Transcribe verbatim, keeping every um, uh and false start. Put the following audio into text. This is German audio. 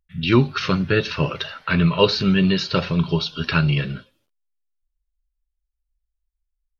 Duke von Bedford, einem Außenminister von Großbritannien.